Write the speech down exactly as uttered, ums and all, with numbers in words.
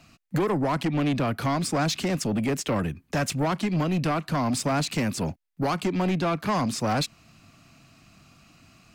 Go to rocketmoney.com slash cancel to get started. That's rocketmoney.com slash cancel. rocketmoney.com slash